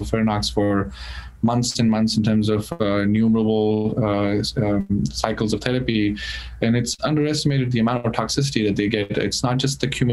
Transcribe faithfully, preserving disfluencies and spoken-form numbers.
Ferrinox for months and months in terms of uh, innumerable uh, um, cycles of therapy. And it's underestimated the amount of toxicity that they get. It's not just the cumulative